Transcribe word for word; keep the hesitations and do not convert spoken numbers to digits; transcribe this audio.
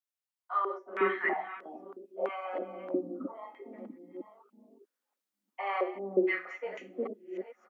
اه بصراحة يعني آه، آه، بصي